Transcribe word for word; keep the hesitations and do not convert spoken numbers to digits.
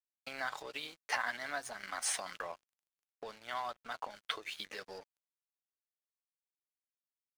این نخوری طعنه مزن مستان را، بنیاد مکن تو حیله و